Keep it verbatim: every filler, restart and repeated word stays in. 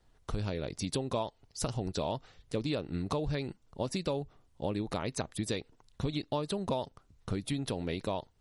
佢係嚟自中國，失控咗，有啲人唔高興。我知道，我了解習主席，佢熱愛中國，佢尊重美國，